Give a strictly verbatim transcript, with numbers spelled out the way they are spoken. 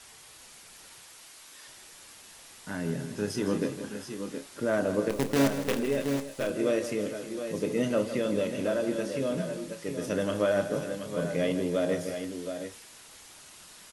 Ah, ya. Entonces sí, porque, claro, porque tú tienes- tendrías, claro, te iba a decir, porque tienes la opción de alquilar habitación, que te sale más barato, porque hay lugares